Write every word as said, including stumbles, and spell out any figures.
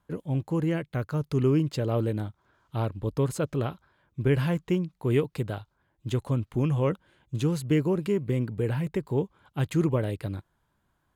ᱚᱝᱠᱚ ᱨᱮᱭᱟᱜ ᱴᱟᱠᱟ ᱛᱩᱞᱟᱹᱣᱤᱧ ᱪᱟᱞᱟᱣ ᱞᱮᱱᱟ ᱟᱨ ᱵᱚᱛᱚᱨ ᱥᱟᱛᱞᱟᱜ ᱵᱮᱲᱦᱟᱭᱛᱮᱧ ᱠᱚᱭᱚᱜ ᱠᱮᱫᱟ ᱡᱚᱠᱷᱚᱱ ᱯᱩᱱ ᱦᱚᱲ ᱡᱚᱥ ᱵᱮᱜᱚᱨ ᱜᱮ ᱵᱮᱝᱠ ᱵᱮᱲᱦᱟᱭ ᱛᱮᱠᱚ ᱟᱹᱪᱩᱨ ᱵᱟᱲᱟᱭ ᱠᱟᱱᱟ ᱾